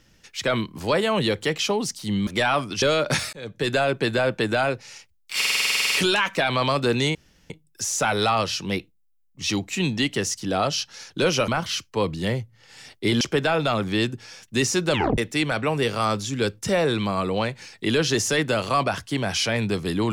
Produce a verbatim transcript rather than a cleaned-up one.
Je suis comme, voyons, il y a quelque chose qui me regarde. Je pédale, pédale, pédale. Clac, à un moment donné, ça lâche. Mais j'ai aucune idée qu'est-ce qui lâche. Là, je marche pas bien. Et là, je pédale dans le vide, décide de m'arrêter. Ma blonde est rendue là, tellement loin. Et là, j'essaie de rembarquer ma chaîne de vélo.